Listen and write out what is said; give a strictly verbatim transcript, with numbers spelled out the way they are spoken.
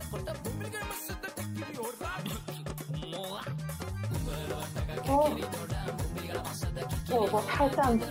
哦，我太赞